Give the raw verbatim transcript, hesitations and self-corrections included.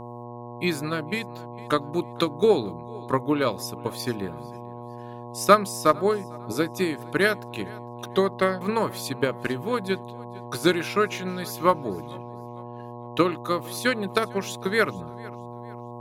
Из набит, как будто голым, прогулялся по вселенной. Сам с собой, затеяв прятки, кто-то вновь себя приводит к зарешоченной свободе. Только все не так уж скверно.